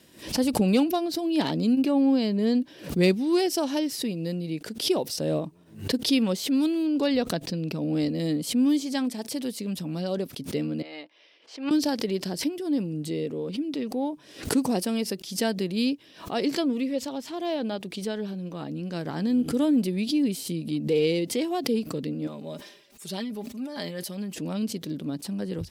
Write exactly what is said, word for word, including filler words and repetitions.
사실 공영방송이 아닌 경우에는 외부에서 할 수 있는 일이 극히 없어요. 특히 뭐 신문 권력 같은 경우에는 신문 시장 자체도 지금 정말 어렵기 때문에 신문사들이 다 생존의 문제로 힘들고 그 과정에서 기자들이 아 일단 우리 회사가 살아야 나도 기자를 하는 거 아닌가라는 그런 이제 위기의식이 내재화돼 있거든요. 뭐 부산일보뿐만 아니라 저는 중앙지들도 마찬가지로